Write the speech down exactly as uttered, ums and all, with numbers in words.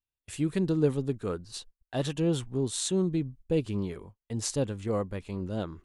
If you can deliver the goods, editors will soon be begging you instead of you're begging them.